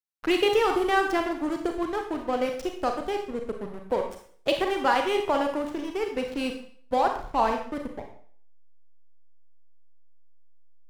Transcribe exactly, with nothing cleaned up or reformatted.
ক্রিকেটে অধিনায়ক যেমন গুরুত্বপূর্ণ, ফুটবলে ঠিক ততটাই গুরুত্বপূর্ণ কোচ। এখানে বাইরের কলাকৌশলীদের বেশি পথ হয় প্রতিপক্ষ।